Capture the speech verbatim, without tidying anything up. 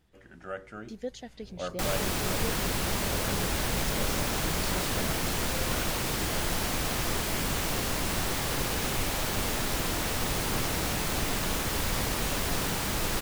Directory. Die wirtschaftlichen Schwerpunkte.